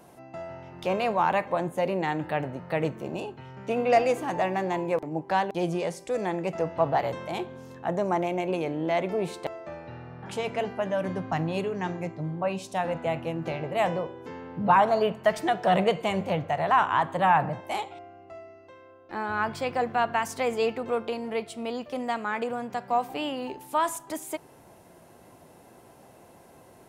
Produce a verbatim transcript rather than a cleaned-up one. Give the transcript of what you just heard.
ಕೆನೆ ವಾರಕ್ಕೆ ಒಂದ್ಸರಿ ನಾನು ಕಡ್ದು ಕಡಿತೀನಿ. ತಿಂಗಳಲ್ಲಿ ಸಾಧಾರಣ ನನಗೆ ಮುಕ್ಕಾಲು ಕೆ ಜಿಯಷ್ಟು ನನಗೆ ತುಪ್ಪ ಬರುತ್ತೆ. ಅದು ಮನೆಯಲ್ಲಿ ಎಲ್ಲರಿಗೂ ಇಷ್ಟ. ಅಕ್ಷಯಕಲ್ಪದವ್ರದ್ದು ಪನ್ನೀರು ನಮಗೆ ತುಂಬ ಇಷ್ಟ ಆಗುತ್ತೆ. ಯಾಕೆ ಅಂತ ಹೇಳಿದರೆ ಅದು ಬಾಗಿನಲ್ಲಿ ಇಟ್ಟ ತಕ್ಷಣ ಕರಗುತ್ತೆ ಅಂತ ಹೇಳ್ತಾರಲ್ಲ, ಆ ಥರ ಆಗುತ್ತೆ. Akshayakalpa ಪ್ಯಾಸ್ಟರೈಸ್ A to protein rich ಮಿಲ್ಕಿಂದ ಮಾಡಿರುವಂಥ ಕಾಫಿ ಫಸ್ಟ್